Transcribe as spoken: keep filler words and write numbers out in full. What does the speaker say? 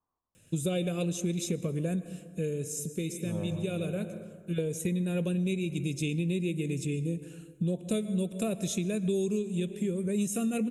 Uzayla alışveriş yapabilen, e, Space'ten hmm. bilgi alarak e, senin arabanın nereye gideceğini, nereye geleceğini nokta nokta atışıyla doğru yapıyor ve insanlar